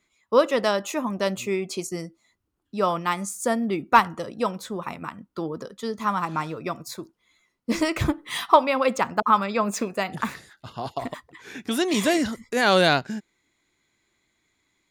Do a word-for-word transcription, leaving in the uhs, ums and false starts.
我就觉得去红灯区其实有男生旅伴的用处还蛮多的，就是他们还蛮有用处，就是后面会讲到他们用处在哪。好，可是你在这样